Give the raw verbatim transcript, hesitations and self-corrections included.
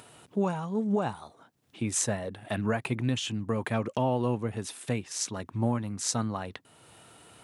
"Well, well," he said, and recognition broke out all over his face like morning sunlight.